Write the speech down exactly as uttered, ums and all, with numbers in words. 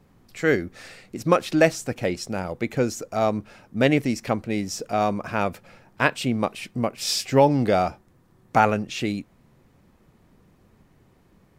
True. It's much less the case now because um, many of these companies um, have actually much, much stronger balance sheet